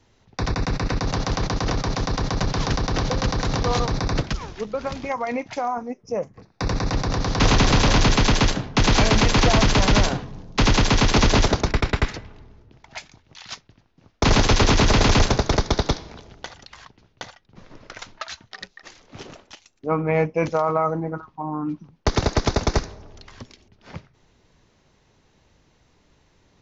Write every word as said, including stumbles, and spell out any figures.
గుడ్డు కంటిగా పైనిచ్చా నిచ్చే जो मैं ते चाला निकल फोन